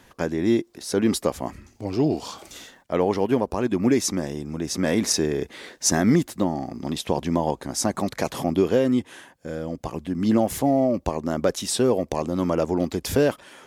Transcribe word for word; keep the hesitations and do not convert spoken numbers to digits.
Adélé, salut Mustapha. Bonjour. Alors aujourd'hui, on va parler de Moulay Ismaïl. Moulay Ismaïl, c'est, c'est un mythe dans, dans l'histoire du Maroc. Hein. cinquante-quatre ans de règne, euh, on parle de mille enfants, on parle d'un bâtisseur, on parle d'un homme à la volonté de faire.